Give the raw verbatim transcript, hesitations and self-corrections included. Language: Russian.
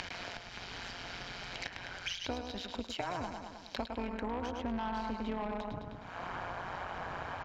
Что ты скучала? Такой дождь у нас идет.